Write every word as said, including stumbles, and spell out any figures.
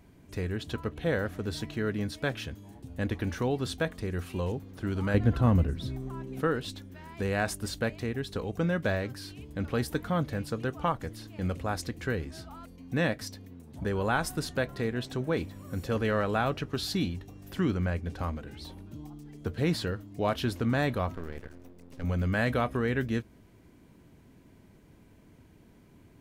spectators to prepare for the security inspection and to control the spectator flow through the magnetometers. First, they asked the spectators to open their bags and place the contents of their pockets in the plastic trays. Next, they will ask the spectators to wait until they are allowed to proceed through the magnetometers. The pacer watches the mag operator, and when the mag operator gives